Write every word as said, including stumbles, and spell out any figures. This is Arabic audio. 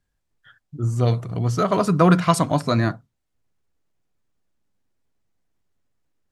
بالظبط، بس هو خلاص الدوري اتحسم اصلا يعني.